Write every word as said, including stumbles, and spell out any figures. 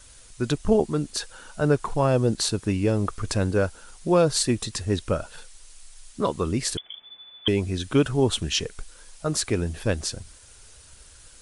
The deportment and acquirements of the young pretender were suited to his birth, not the least of being his good horsemanship and skill in fencing.